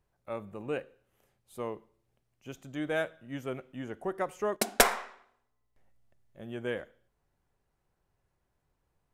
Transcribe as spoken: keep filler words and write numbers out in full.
of the lick. So just to do that, use a, use a quick upstroke, and you're there.